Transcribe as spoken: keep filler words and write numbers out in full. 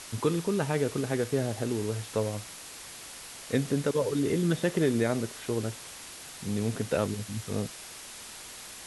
كل كل حاجة كل حاجة فيها الحلو والوحش طبعا. انت انت بقى قول لي ايه المشاكل اللي عندك في شغلك اللي ممكن تقابلك مثلا.